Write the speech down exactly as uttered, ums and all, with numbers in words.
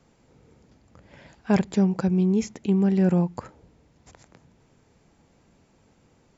артем каменист и малярок